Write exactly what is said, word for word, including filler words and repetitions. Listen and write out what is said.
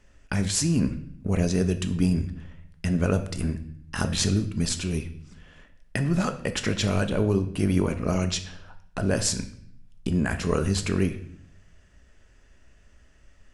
I've seen what has hitherto been enveloped in absolute mystery, and without extra charge I will give you at large a lesson in natural history.